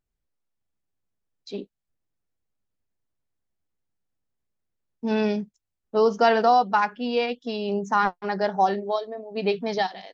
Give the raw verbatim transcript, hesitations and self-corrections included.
जी। हम्म। रोजगार बताओ। अब बाकी ये है कि इंसान अगर हॉल वॉल में मूवी देखने जा रहा है